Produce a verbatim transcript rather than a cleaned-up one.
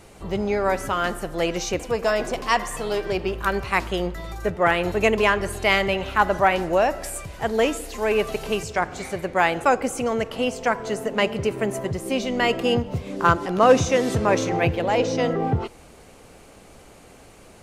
The neuroscience of leadership. We're going to absolutely be unpacking the brain. We're going to be understanding how the brain works, at least three of the key structures of the brain, focusing on the key structures that make a difference for decision making, um, emotions, emotion regulation.